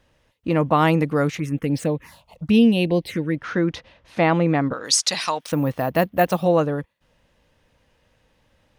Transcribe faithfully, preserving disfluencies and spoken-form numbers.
you know, buying the groceries and things. So being able to recruit family members to help them with that, that that's a whole other